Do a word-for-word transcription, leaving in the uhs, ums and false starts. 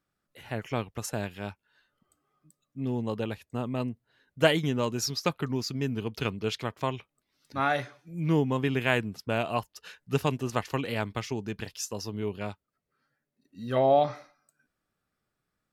helt klarer å plassere noen av dialektene, men det er ingen av de som snakker noe som minner om trøndersk, i hvert fall. Nei. Noe man ville regnet med at det fantes i hvert fall en person i Brekstad som gjorde. Ja.